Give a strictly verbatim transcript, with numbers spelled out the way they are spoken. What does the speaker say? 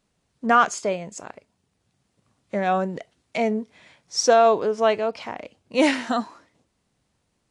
not stay inside, you know, and, and so it was like, okay, you know,